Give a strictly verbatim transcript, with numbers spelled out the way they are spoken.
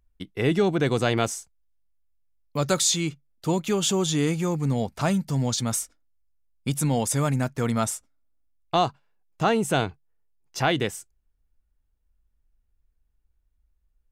営業部でございます。私、東京商事営業部のタインと申します。いつもお世話になっております。あ、タインさん、チャイです。